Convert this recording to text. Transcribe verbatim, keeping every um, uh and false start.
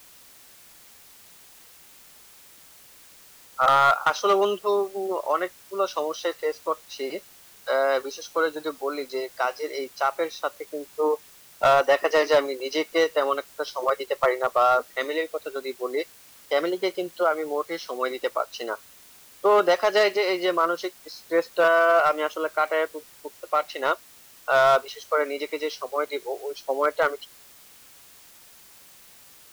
আহ আসলে বন্ধু, অনেকগুলো সমস্যায় ফেস করছি। আহ, বিশেষ করে যদি বলি যে কাজের এই চাপের সাথে কিন্তু আহ, দেখা যায় যে আমি নিজেকে তেমন একটা সময় দিতে পারি না, বা ফ্যামিলির কথা যদি বলি, ফ্যামিলিকে কিন্তু আমি মোটেই সময় দিতে পারছি না। তো দেখা যায় যে এই যে মানসিক স্ট্রেসটা আমি আসলে কাটায় উঠ- উঠতে পারছি না। আহ বিশেষ করে নিজেকে যে সময় দিব, ওই সময়টা আমি